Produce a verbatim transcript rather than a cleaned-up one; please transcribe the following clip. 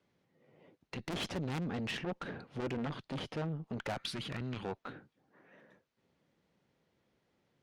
Der Dichter nahm einen Schluck, wurde noch dichter und gab sich einen Ruck.